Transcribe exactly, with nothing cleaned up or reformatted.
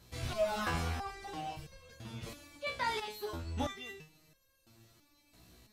¿Qué tal eso? Muy bien.